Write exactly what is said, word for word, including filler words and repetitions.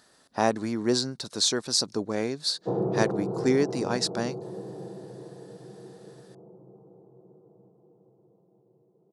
Had we risen to the surface of the waves? Had we cleared the ice bank?